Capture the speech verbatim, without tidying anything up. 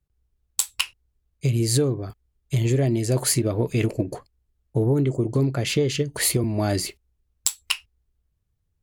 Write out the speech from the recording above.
Erizooba enjura neeza kusiibaho erikugwa, obundi kuruga omu kasheeshe kuhisa omu mwazyo.